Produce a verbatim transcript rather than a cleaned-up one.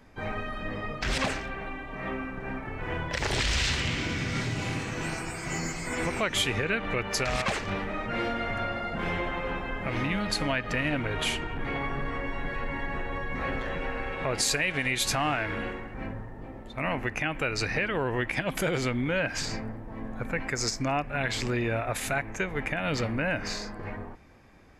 Looked like she hit it, but uh, immune to my damage. Oh, it's saving each time. So I don't know if we count that as a hit or if we count that as a miss. I think because it's not actually uh, effective, we count it as a miss.